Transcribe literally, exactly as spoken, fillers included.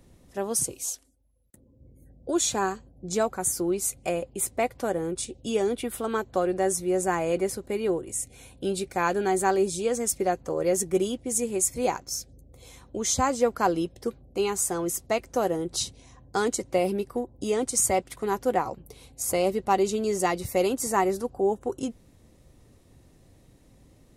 para vocês. O chá de alcaçuz é expectorante e anti-inflamatório das vias aéreas superiores, indicado nas alergias respiratórias, gripes e resfriados. O chá de eucalipto tem ação expectorante, antitérmico e antisséptico natural. Serve para higienizar diferentes áreas do corpo e